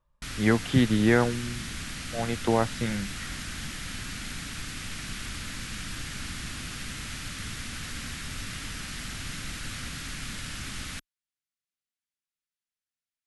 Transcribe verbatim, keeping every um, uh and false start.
E eu queria um monitor assim.